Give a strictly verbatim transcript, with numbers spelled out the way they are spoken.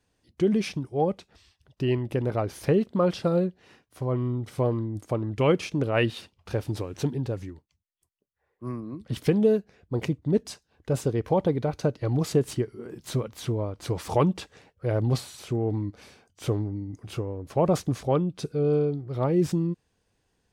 idyllischen Ort, den Generalfeldmarschall von, von, von dem Deutschen Reich treffen soll, zum Interview. Mhm. Ich finde, man kriegt mit, dass der Reporter gedacht hat, er muss jetzt hier zur, zur, zur Front, er muss zum, zum, zur vordersten Front äh, reisen.